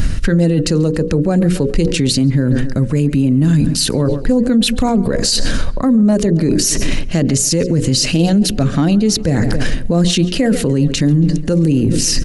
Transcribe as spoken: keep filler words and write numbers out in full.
permitted to look at the wonderful pictures in her Arabian Nights or Pilgrim's Progress, or Mother Goose had to sit with his hands behind his back while she carefully turned the leaves.